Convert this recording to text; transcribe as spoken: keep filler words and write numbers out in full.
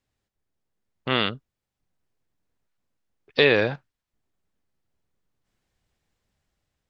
Hı. E